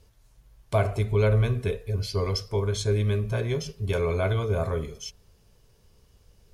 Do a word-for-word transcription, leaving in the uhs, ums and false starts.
Particularmente en suelos pobres sedimentarios y a lo largo de arroyos.